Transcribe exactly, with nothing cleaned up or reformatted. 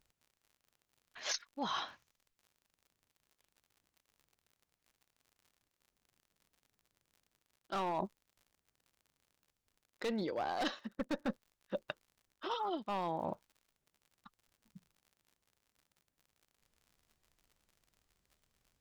哇，哦，跟你玩，哦，